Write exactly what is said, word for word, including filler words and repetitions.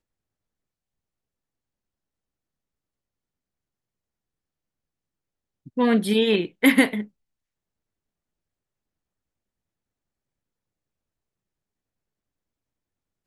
Respondi.